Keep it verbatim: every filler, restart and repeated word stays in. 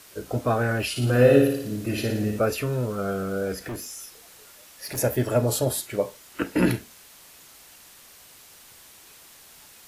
comparé à un Shimaev qui déchaîne les passions, euh, est-ce que est-ce que ça fait vraiment sens, tu vois?